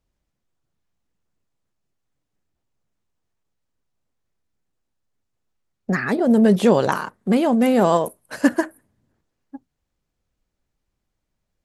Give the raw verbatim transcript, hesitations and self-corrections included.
哪有那么久啦？没有没有，